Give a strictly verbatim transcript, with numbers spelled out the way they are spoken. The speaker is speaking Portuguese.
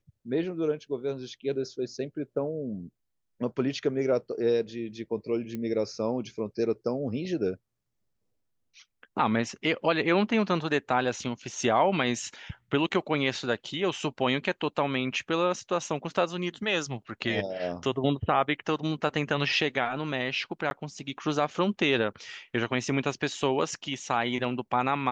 mesmo durante governos de esquerda, isso foi sempre tão... uma política migratória, de, de controle de imigração, de fronteira tão rígida? Ah, mas eu- olha, eu não tenho tanto detalhe assim oficial, mas pelo que eu conheço daqui, eu suponho que é totalmente pela situação com os Estados Unidos mesmo, porque É, todo mundo sabe que todo mundo está tentando chegar no México para conseguir cruzar a fronteira. Eu já conheci muitas pessoas que saíram do Panamá